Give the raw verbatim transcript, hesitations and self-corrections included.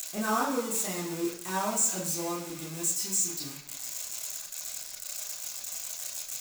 In our royal family, Alice absorbed the domesticity